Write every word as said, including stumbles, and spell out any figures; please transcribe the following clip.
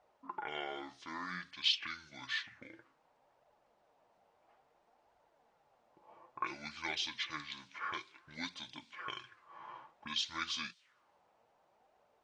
uh, very distinguishable. And we can also change the pen, width of the pen. This makes it